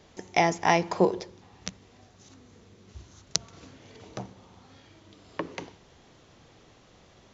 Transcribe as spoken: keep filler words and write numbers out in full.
as I could.